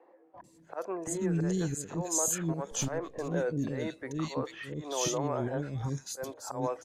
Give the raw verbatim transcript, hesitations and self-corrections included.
Suddenly there is so much more time in a day because she no longer has to spend hours